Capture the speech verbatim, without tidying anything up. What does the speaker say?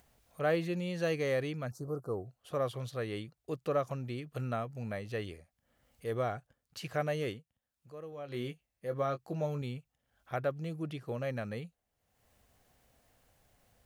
रायजोनि जायगायारि मानसिफोरखौ सरासनस्रायै उत्तराखंडी होनना बुंनाय जायो एबा थिखानायै गढ़वाली एबा कुमाऊनी, हादाबनि गुदिखौ नायनानै।